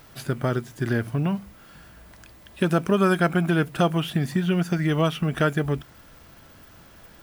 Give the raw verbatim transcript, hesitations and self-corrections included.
Θα πάρετε τηλέφωνο. Για τα πρώτα δεκαπέντε λεπτά, όπως συνηθίζομαι, θα διαβάσουμε κάτι από